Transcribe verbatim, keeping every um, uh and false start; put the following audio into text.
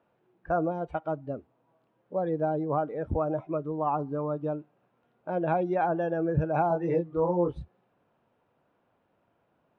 كما تقدم. ولذا أيها الإخوة نحمد الله عز وجل أن هيأ لنا مثل هذه الدروس